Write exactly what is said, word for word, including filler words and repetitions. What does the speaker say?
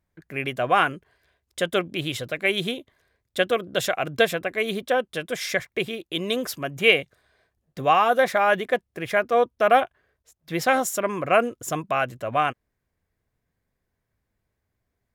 क्रीडितवान्, चतुर्भिः शतकैः, चतुर्दश अर्धशतकैः च चतुष्षष्टिः इन्निङ्ग्स् मध्ये द्वादशाधिकत्रिशतोत्तरद्विसहस्रं रन् सम्पादितवान्।